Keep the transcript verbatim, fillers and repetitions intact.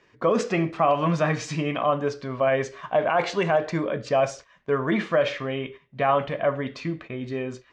ghosting problems I've seen on this device. I've actually had to adjust the refresh rate down to every two pages